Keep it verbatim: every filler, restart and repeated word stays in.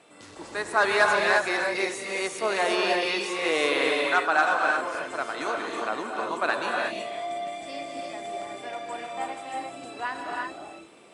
¿Usted sabía, señora, que es, es, eso de ahí es eh, un aparato para, para mayores, para adultos, no para niños?